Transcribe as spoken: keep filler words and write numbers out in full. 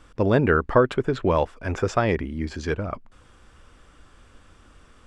The lender parts with his wealth and society uses it up.